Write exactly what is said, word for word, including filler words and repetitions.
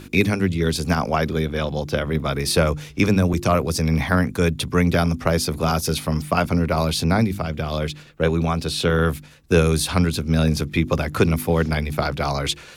eight hundred years is not widely available to everybody. So even though we thought it was an inherent good to bring down the price of glasses from five hundred dollars to ninety-five dollars, right, we want to serve those hundreds of millions of people that couldn't afford ninety-five dollars.